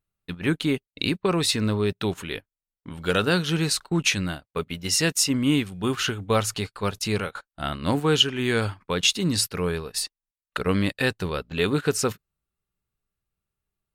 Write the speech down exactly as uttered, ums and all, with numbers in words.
брюки и парусиновые туфли. В городах жили скучно, по пятьдесят семей в бывших барских квартирах, а новое жилье почти не строилось. Кроме этого, для выходцев